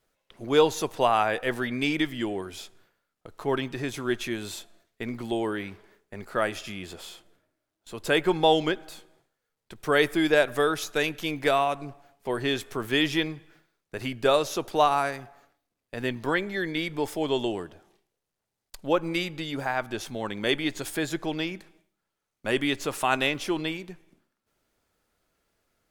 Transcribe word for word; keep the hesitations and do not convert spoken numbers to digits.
will supply every need of yours according to his riches in glory in Christ Jesus. So take a moment to pray through that verse, thanking God for his provision, that he does supply, and then bring your need before the Lord. What need do you have this morning? Maybe it's a physical need. Maybe it's a financial need.